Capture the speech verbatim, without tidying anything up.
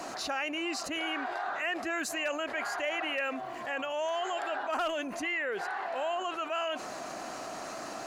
Chinese team enters the Olympic Stadium, and all of the volunteers, all of the volunteers,